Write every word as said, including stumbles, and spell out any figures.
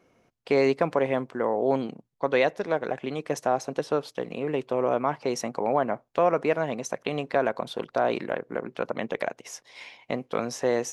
que dedican, por ejemplo, un, cuando ya te- la, la clínica está bastante sostenible y todo lo demás, que dicen como, bueno, todos los viernes en esta clínica la consulta y la- la- el tratamiento es gratis. Entonces,